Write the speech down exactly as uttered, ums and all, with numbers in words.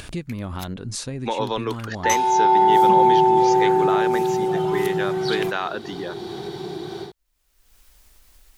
Give me your hand and say that ma avon lo pretenza venivano omistus regularmente si da quera per da a dia.